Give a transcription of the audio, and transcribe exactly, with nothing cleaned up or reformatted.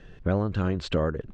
Valentine started.